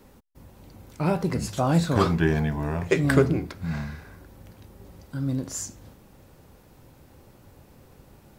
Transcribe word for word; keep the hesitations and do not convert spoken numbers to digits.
I think it's vital. It couldn't be anywhere else. It yeah. couldn't. Mm. I mean, it's...